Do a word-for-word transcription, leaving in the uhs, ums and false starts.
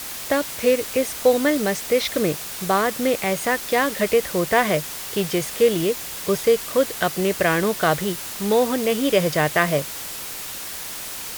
तब फिर इस कोमल मस्तिष्क में बाद में ऐसा क्या घटित होता है, कि जिसके लिए, उसे खुद अपने प्राणों का भी, मोह नहीं रह जाता है।